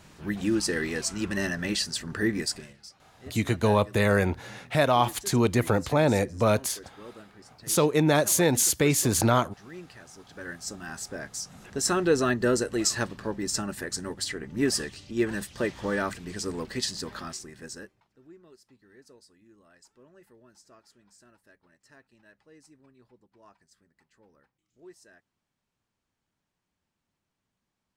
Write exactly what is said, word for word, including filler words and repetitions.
reuse areas and even animations from previous games. You could go up there and head off to a different planet, but so in that sense, space is not. Dreamcast looks better in some aspects. The sound design does at least have appropriate sound effects and orchestrated music, even if played quite often because of the locations you'll constantly visit. The Wiimote speaker is also utilized, but only for one stock swing sound effect when attacking that plays even when you hold the block and swing the controller. Voice act.